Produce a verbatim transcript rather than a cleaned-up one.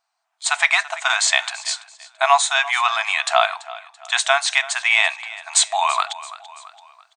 So forget the first sentence, and I'll serve you a linear tale. Just don't skip to the end and spoil it.